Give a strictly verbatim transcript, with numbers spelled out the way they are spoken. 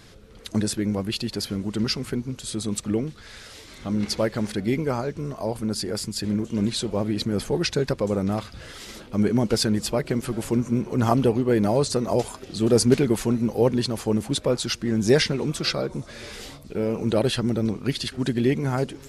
Und deswegen war wichtig, dass wir eine gute Mischung finden. Das ist uns gelungen. Haben einen Zweikampf dagegen gehalten, auch wenn das die ersten zehn Minuten noch nicht so war, wie ich mir das vorgestellt habe. Aber danach haben wir immer besser in die Zweikämpfe gefunden und haben darüber hinaus dann auch so das Mittel gefunden, ordentlich nach vorne Fußball zu spielen, sehr schnell umzuschalten. Und dadurch haben wir dann richtig gute Gelegenheit,